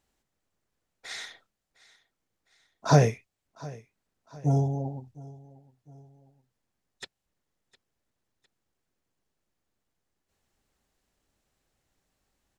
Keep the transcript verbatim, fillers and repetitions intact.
はい。おー、